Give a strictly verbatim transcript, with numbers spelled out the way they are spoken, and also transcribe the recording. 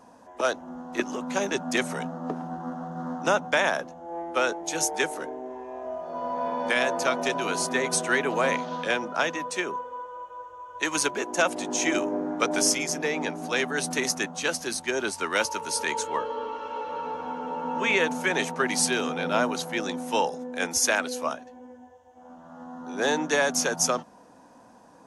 but it looked kind of different. Not bad, but just different. Dad tucked into a steak straight away, and I did too. It was a bit tough to chew, but the seasoning and flavors tasted just as good as the rest of the steaks were. We had finished pretty soon, and I was feeling full and satisfied. Then Dad said something.